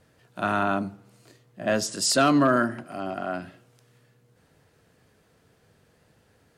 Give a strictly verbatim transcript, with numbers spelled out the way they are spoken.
Um, as the summer uh,